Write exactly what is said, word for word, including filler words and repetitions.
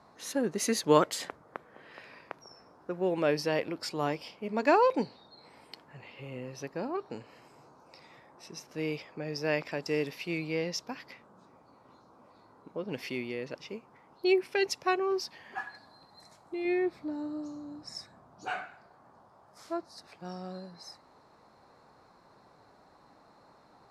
So this is what the wall mosaic looks like in my garden. And here's a garden. This is the mosaic I did a few years back. More than a few years actually. New fence panels, new flowers, lots of flowers.